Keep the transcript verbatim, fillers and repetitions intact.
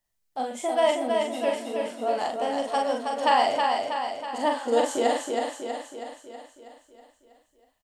嗯，现在现在确实是荷兰，但是它的不太太太不太和谐。